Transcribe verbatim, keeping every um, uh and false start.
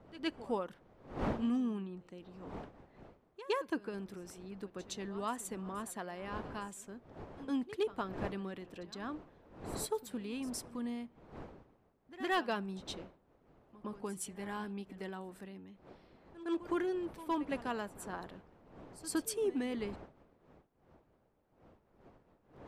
de decor, nu un interior. Iată că într-o zi, după ce luase masa la ea acasă, în clipa în care mă retrăgeam, soțul ei îmi spune: „Dragă amice,” mă considera amic de la o vreme, „în curând vom pleca la țară. Soției mele